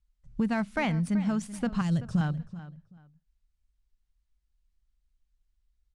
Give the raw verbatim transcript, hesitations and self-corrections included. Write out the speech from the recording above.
with our friends and hosts the Pilot Club.